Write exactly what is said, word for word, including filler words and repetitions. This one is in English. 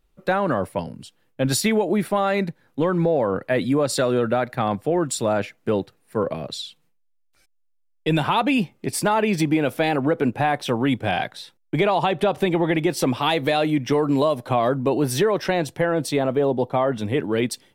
down our phones. And to see what we find, learn more at uscellular.com forward slash built for us. In the hobby, it's not easy being a fan of ripping packs or repacks. We get all hyped up thinking we're going to get some high-value Jordan Love card, but with zero transparency on available cards and hit rates,